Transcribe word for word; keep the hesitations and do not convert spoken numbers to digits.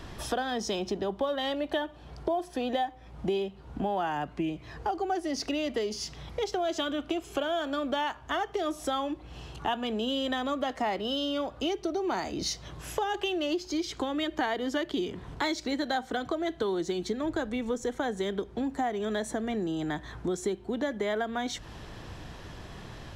Frangente deu polêmica com filha de Moab. Algumas inscritas estão achando que Fran não dá atenção à menina, não dá carinho e tudo mais. Foquem nestes comentários aqui. A inscrita da Fran comentou: gente, nunca vi você fazendo um carinho nessa menina. Você cuida dela, mas